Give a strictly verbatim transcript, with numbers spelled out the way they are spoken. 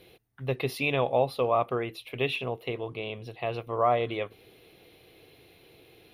The casino also operates traditional table games and has a variety of